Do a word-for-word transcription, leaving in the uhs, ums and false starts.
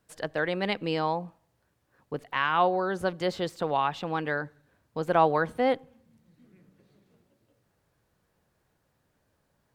a thirty-minute meal with hours of dishes to wash and wonder, was it all worth it?